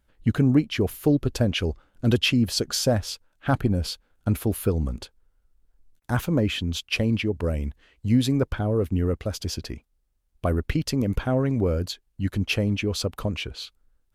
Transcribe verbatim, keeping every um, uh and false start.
you can reach your full potential and achieve success, happiness, and fulfillment. Affirmations change your brain using the power of neuroplasticity. By repeating empowering words, you can change your subconscious,